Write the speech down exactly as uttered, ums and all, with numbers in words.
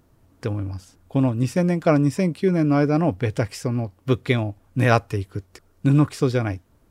って思います。このにせんねんからにせんきゅうねんの間のベタ基礎の物件を狙っていくって、布基礎じゃない。